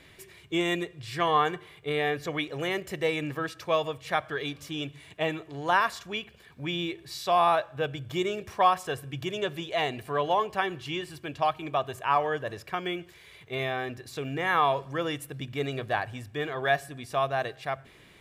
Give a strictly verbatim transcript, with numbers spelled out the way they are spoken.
in John, and so we land today in verse twelve of chapter eighteen. And last week we saw the beginning process, the beginning of the end. For a long time, Jesus has been talking about this hour that is coming, and so now really it's the beginning of that. He's been arrested. We saw that at chapter,